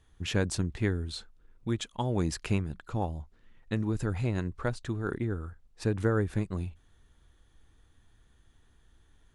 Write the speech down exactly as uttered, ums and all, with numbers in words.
shed some tears, which always came at call, and with her hand pressed to her ear, said very faintly,